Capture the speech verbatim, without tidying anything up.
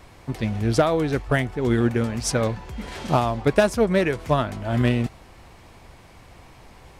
something. There's always a prank that we were doing. So, um, but that's what made it fun. I mean,